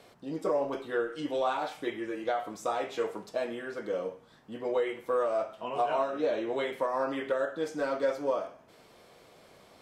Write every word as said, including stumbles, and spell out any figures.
You can throw them with your Evil Ash figure that you got from Sideshow from ten years ago. You've been waiting for a, oh, no a arm, yeah, you've been waiting for Army of Darkness. Now guess what?